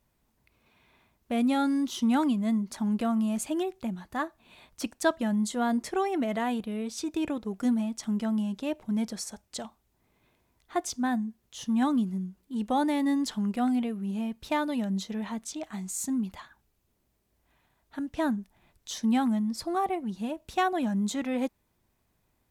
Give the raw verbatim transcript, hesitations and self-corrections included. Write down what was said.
매년 준영이는 정경이의 생일 때마다 직접 연주한 트로이 메라이를 씨디로 녹음해 정경이에게 보내줬었죠. 하지만 준영이는 이번에는 정경이를 위해 피아노 연주를 하지 않습니다. 한편 준영은 송아를 위해 피아노 연주를 해